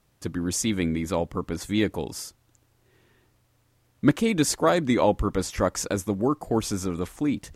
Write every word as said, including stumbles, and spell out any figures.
to be receiving these all-purpose vehicles. McKay described the all-purpose trucks as the workhorses of the fleet,